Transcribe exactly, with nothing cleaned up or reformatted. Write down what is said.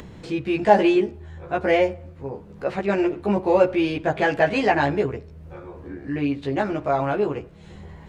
Pi un quadrille, après, facciamo come co, e pi perché al quadrille anava a veure. Lui sognava non parava a veure.